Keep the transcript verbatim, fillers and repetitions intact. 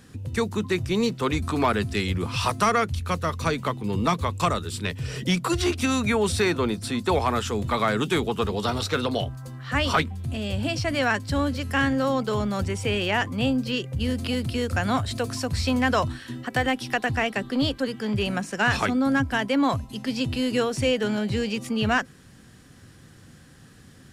積極的に取り組まれている働き方改革の中からですね、育児休業制度についてお話を伺えるということでございますけれども、はい、はい、えー、弊社では長時間労働の是正や年次有給休暇の取得促進など働き方改革に取り組んでいますが、はい、その中でも育児休業制度の充実には